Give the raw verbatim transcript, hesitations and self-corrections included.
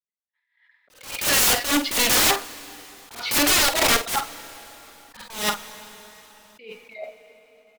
तो छेड़ा छेड़ा होगा। हाँ ठीक है।